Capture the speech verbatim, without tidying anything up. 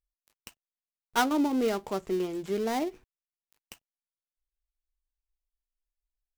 Ang'o momiyo koth ng'eny Julai?